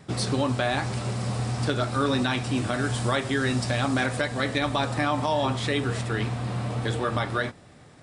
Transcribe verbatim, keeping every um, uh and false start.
It's going back to the early nineteen hundreds, right here in town. Matter of fact, right down by Town Hall on Shaver Street is where my great